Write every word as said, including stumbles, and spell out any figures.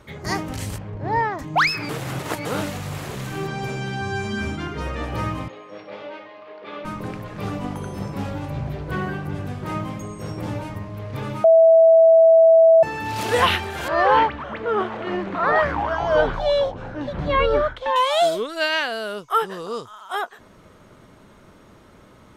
Kiki, are you okay? Uh, uh,